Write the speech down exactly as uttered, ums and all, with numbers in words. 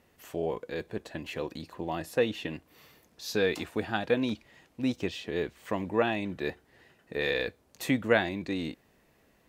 for a potential equalization. So if we had any leakage uh, from ground uh, to ground, uh,